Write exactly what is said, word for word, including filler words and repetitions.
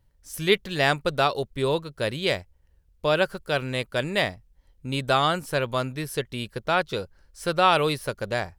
Slit lamp दा उपयोग करियै परख करने कन्नै निदान सरबंधी सटीकता च सधार होई सकदा ऐ।